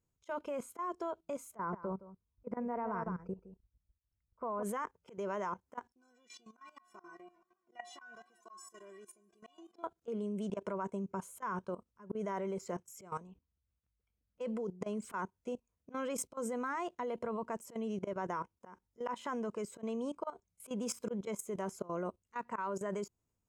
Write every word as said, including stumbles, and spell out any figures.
ciò che è stato è stato, ed andare avanti. Cosa che Devadatta non riuscì mai a fare, lasciando che fossero il risentimento e l'invidia provata in passato a guidare le sue azioni. E Buddha, infatti, non rispose mai alle provocazioni di Devadatta, lasciando che il suo nemico si distruggesse da solo a causa del